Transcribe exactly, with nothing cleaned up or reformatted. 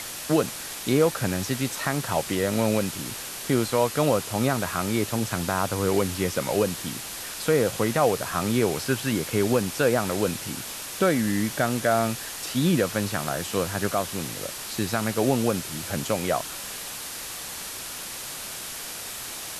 问，也有可能是去参考别人问问题。譬如说，跟我同样的行业，通常大家都会问一些什么问题？所以回到我的行业，我是不是也可以问这样的问题？对于刚刚奇艺的分享来说，他就告诉你了，事实上那个问问题很重要。